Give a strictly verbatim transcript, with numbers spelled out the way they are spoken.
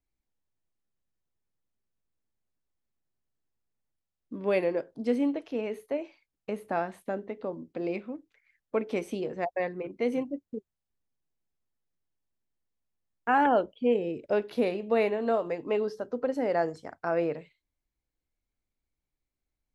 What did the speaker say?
Bueno, no, yo siento que este está bastante complejo, porque sí, o sea, realmente siento que... Ah, ok, ok, bueno, no, me, me gusta tu perseverancia. A ver,